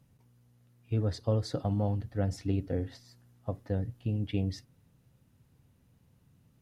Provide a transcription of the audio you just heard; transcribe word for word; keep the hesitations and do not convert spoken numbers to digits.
He was also among the translators of the King James Bible.